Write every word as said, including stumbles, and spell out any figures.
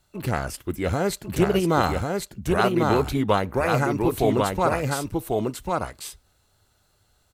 Cast with your host, Timothy Marr. Your host, proudly brought to you by Greyhound Performance Products.